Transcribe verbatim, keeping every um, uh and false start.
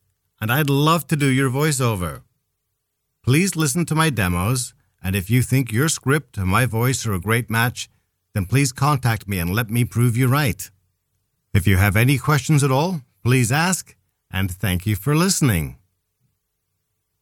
and I'd love to do your voiceover. Please listen to my demos, and if you think your script and my voice are a great match, then please contact me and let me prove you right. If you have any questions at all, please ask, and thank you for listening.